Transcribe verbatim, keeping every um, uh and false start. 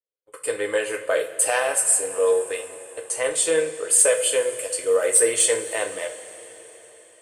can be measured by tasks involving attention, perception, categorization, and memory.